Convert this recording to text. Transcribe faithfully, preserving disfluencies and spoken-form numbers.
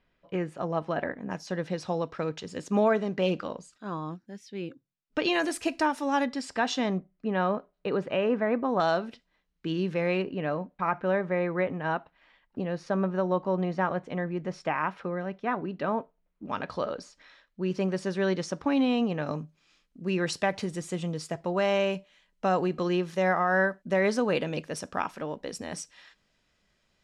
is a love letter. And that's sort of his whole approach is it's more than bagels. Oh, that's sweet. But, you know, this kicked off a lot of discussion. You know, it was A, very beloved, B, very, you know, popular, very written up. You know, some of the local news outlets interviewed the staff who were like, yeah, we don't want to close. We think this is really disappointing. You know, we respect his decision to step away, but we believe there are there is a way to make this a profitable business.